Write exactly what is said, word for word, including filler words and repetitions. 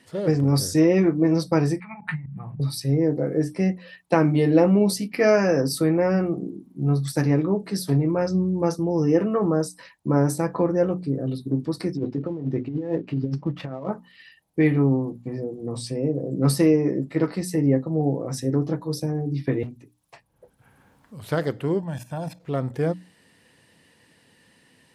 Ah, Pues no eh, sé, me- nos parece como que, no, no sé, la- es que también la música suena, nos gustaría algo que suene más, más moderno, más, más acorde a lo que, a los grupos que yo te comenté que ya, que ya escuchaba, pero pues, no sé, no sé, creo que sería como hacer otra cosa diferente. o sea que tú me estás planteando